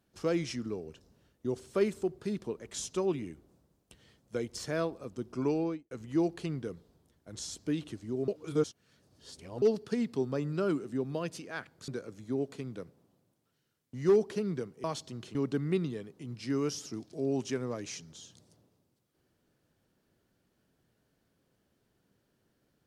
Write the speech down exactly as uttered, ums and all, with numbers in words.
Praise you, Lord. Your faithful people extol you. They tell of the glory of your kingdom and speak of your marvelous. All people may know of your mighty acts and of your kingdom. Your kingdom is lasting. Your dominion endures through all generations.